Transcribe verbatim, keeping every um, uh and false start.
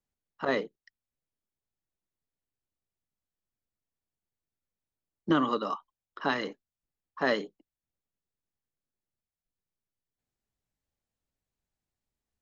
はい。なるほど。はい。はい。